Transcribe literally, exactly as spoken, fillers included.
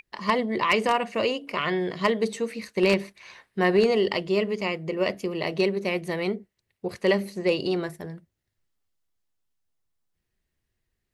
هل عايزة أعرف رأيك عن هل بتشوفي اختلاف ما بين الأجيال بتاعت دلوقتي والأجيال بتاعت زمان، واختلاف زي ايه مثلا؟